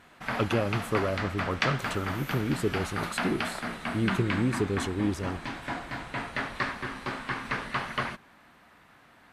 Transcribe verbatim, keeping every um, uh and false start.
Again, for lack of a more gentle term, you can use it as an excuse. You can use it as a reason